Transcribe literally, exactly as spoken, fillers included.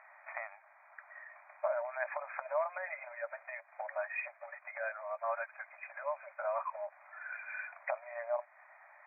Bien. Bueno, un esfuerzo enorme y obviamente por la decisión política del gobernador Axel Kicillof, el trabajo también enorme.